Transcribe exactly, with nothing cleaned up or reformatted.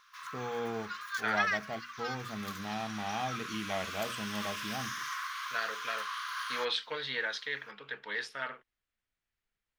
o, o haga tal cosa, no es nada amable, y la verdad eso no era así antes. Claro, claro. ¿Y vos consideras que de pronto te puede estar